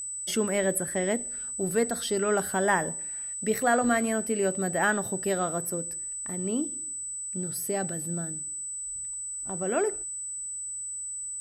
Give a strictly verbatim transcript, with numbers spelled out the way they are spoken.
שום ארץ אחרת, ובטח שלא לחלל. בכלל לא מעניין אותי להיות מדען או חוקר ארצות. אני נוסע בזמן. אבל לא